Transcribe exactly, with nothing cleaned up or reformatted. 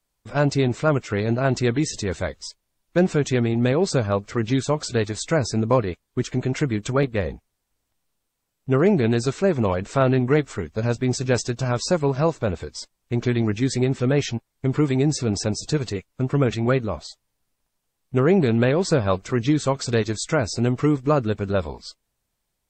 anti-inflammatory and anti-obesity effects. Benfotiamine may also help to reduce oxidative stress in the body, which can contribute to weight gain. Naringan is a flavonoid found in grapefruit that has been suggested to have several health benefits, including reducing inflammation, improving insulin sensitivity, and promoting weight loss. Naringan may also help to reduce oxidative stress and improve blood lipid levels.